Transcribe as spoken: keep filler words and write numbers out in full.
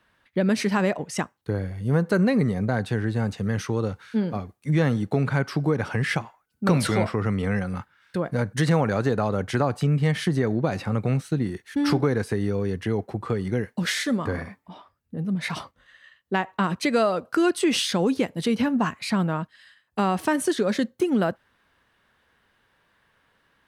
人们视他为偶像。对，因为在那个年代确实像前面说的、嗯呃、愿意公开出柜的很少，更不用说是名人了。对，那之前我了解到的，直到今天世界五百强的公司里、嗯、出柜的 C E O 也只有库克一个人。哦，是吗？对，哦，人这么少。来啊，这个歌剧首演的这天晚上呢，呃，范思哲是定了